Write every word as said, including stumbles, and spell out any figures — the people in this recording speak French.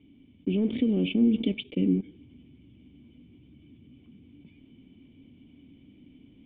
J'entrai dans la chambre du capitaine.